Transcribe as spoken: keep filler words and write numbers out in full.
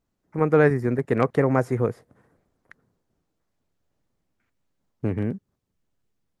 tomando la decisión de que no quiero más hijos. Ujú.